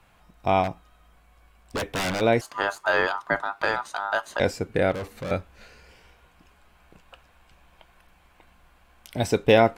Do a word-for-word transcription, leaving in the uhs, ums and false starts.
Uh, yeah, to analyze as a pair of uh, as a pair